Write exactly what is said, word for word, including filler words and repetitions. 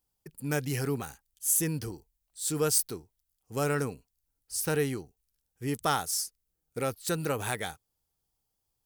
नदीहरूमा सिन्धु, सुवस्तु, वरणू, सरयू, विपास र चन्द्रभागा